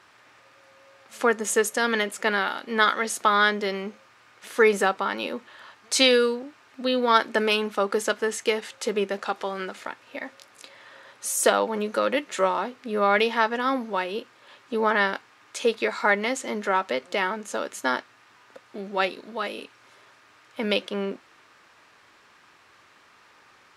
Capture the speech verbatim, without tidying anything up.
for the system and it's gonna not respond and freeze up on you. Two, we want the main focus of this gift to be the couple in the front here. So when you go to draw, you already have it on white. You want to take your hardness and drop it down so it's not white white and making